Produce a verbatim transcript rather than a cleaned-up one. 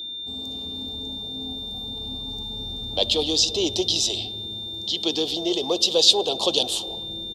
Ma curiosité est aiguisée. Qui peut deviner les motivations d'un Krogan fou ?